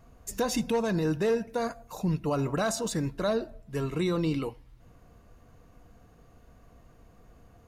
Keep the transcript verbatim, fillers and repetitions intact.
Está situada en el delta junto al brazo central del río Nilo.